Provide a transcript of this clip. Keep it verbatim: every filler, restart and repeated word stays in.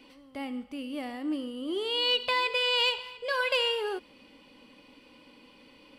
ತಂತಿಯ ಮೀಟದೆ ನುಡಿಯು